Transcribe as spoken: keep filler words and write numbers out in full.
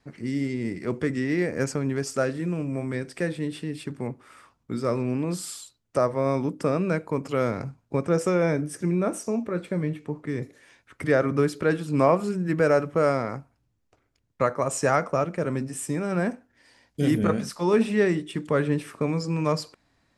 E eu peguei essa universidade num momento que a gente, tipo, os alunos estavam lutando, né, contra, contra essa discriminação praticamente, porque criaram dois prédios novos e liberaram para para classe A, claro, que era medicina, né? E para Uhum. psicologia. E, tipo, a gente ficamos no nosso